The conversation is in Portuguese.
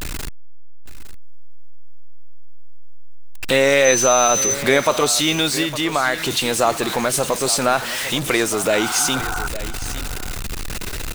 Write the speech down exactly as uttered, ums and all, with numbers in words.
É, exato. Ganha patrocínios e de marketing, exato. Ele começa a patrocinar empresas, daí que sim.